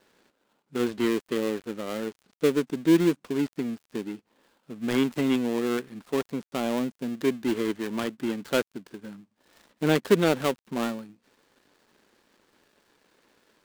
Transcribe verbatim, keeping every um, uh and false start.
those dear sailors of ours, so that the duty of policing the city, of maintaining order, enforcing silence, and good behavior might be entrusted to them, and I could not help smiling.